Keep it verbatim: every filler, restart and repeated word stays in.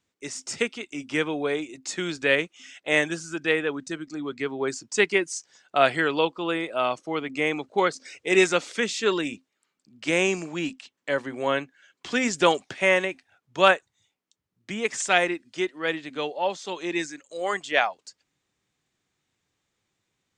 It's Ticket Giveaway Tuesday, and this is a day that we typically would give away some tickets uh, here locally uh, for the game. Of course, it is officially game week, everyone. Please don't panic, but be excited. Get ready to go. Also, it is an orange out.